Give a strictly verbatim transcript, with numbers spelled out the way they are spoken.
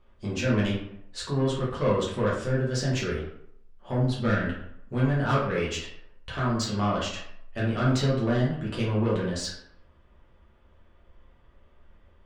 In Germany, schools were closed for a third of a century. Homes burned, women outraged, towns demolished, and the untilled land became a wilderness.